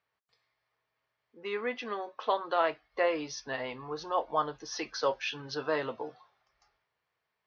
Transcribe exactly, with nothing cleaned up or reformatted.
The original Klondike Days name was not one of the six options available.